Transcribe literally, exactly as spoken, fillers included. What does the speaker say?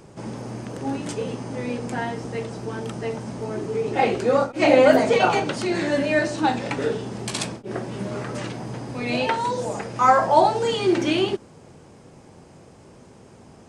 point eight three five six one six four three. Hey, you okay? Let's take it to the nearest hundred. Point eight. Are only in danger.